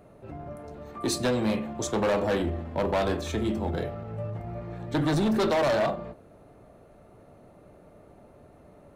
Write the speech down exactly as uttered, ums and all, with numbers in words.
इस जंग में उसका बड़ा भाई और वालिद शहीद हो गए। जब यजीद का दौर आया